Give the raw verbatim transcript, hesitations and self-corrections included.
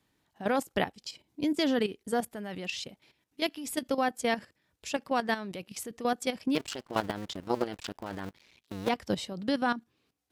rozprawić. Więc jeżeli zastanawiasz się, w jakich sytuacjach przekładam, w jakich sytuacjach nie przekładam, czy w ogóle przekładam i jak to się odbywa,